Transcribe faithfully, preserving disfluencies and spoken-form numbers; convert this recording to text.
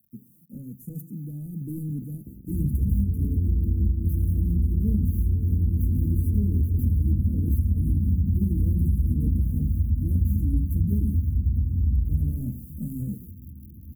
uh, trusting God, being with God, being connected. It's how you produce. It's how you flourish. It's how you grow. It's how you do everything that God wants you to do. God, uh, uh,